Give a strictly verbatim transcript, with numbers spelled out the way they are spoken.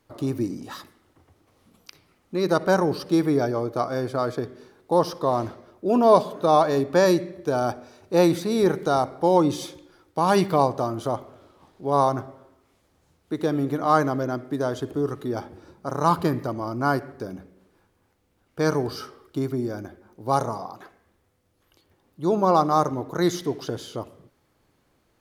kiviä. Niitä peruskiviä, joita ei saisi koskaan unohtaa, ei peittää, ei siirtää pois paikaltansa, vaan pikemminkin aina meidän pitäisi pyrkiä rakentamaan näiden peruskivien varaan. Jumalan armo Kristuksessa